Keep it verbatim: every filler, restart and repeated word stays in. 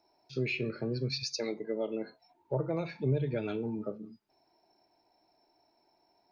существующие механизмы системы договорных органов и на региональном уровне.